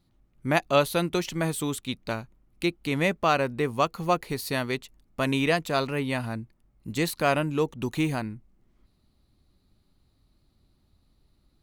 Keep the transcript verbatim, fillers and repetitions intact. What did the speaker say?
ਮੈਂ ਅਸੰਤੁਸ਼ਟ ਮਹਿਸੂਸ ਕੀਤਾ ਕਿ ਕਿਵੇਂ ਭਾਰਤ ਦੇ ਵੱਖ ਵੱਖ ਹਿੱਸਿਆਂ ਵਿੱਚ ਪਨੀਰੀਆਂ ਚੱਲ ਰਹੀਆਂ ਹਨ, ਜਿਸ ਕਾਰਨ ਲੋਕ ਦੁਖੀ ਹਨ।